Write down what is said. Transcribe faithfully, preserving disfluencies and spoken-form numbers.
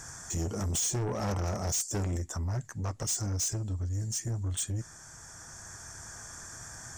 I amb seu ara Ester Litamak va passar a ser d'obediència bolxevic.